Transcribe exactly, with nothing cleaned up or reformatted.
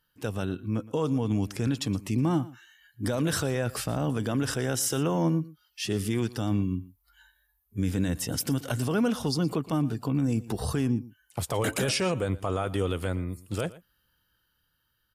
אבל מאוד מאוד מעודכנת שמתאימה גם לחיי הכפר וגם לחיי הסלון שהביאו אותם מוונציה. זאת אומרת, הדברים האלה חוזרים כל פעם בכל מיני היפוכים. אז אתה רואה קשר בין פלדיו לבין זה?